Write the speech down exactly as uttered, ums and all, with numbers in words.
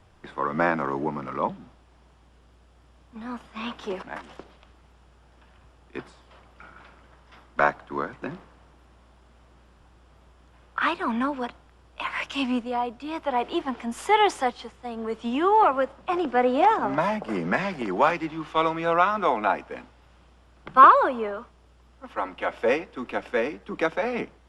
Is for a man or a woman alone? No, thank you. And it's back to Earth, then? I don't know what ever gave you the idea that I'd even consider such a thing with you or with anybody else. Maggie, Maggie, why did you follow me around all night, then? Follow you? From cafe to cafe to cafe.